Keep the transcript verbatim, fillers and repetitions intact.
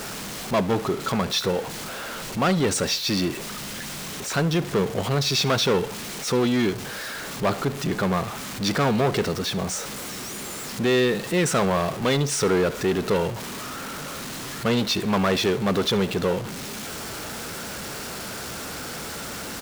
まあ、僕かまちと毎朝しちじさんじゅっぷんお話ししましょう、そういう枠っていうか、まあ時間を設けたとします。で A さんは毎日それをやっていると、毎日、まあ毎週、まあどっちでもいいけど、